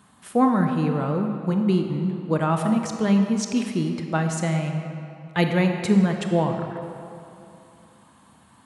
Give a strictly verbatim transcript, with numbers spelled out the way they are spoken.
Former hero, when beaten, would often explain his defeat by saying, "I drank too much water."